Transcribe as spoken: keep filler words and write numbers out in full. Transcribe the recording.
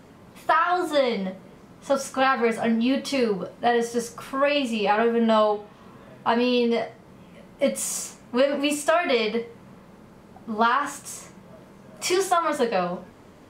thousand subscribers on YouTube. That is just crazy. I don't even know. I mean, it's when we started last two summers ago.